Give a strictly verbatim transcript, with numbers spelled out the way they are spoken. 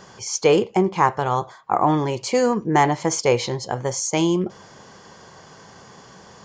State and capital are only two manifestations of the same